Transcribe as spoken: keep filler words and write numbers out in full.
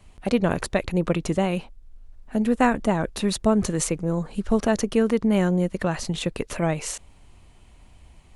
I did not expect anybody today." And without doubt, to respond to the signal, he pulled out a gilded nail near the glass and shook it thrice.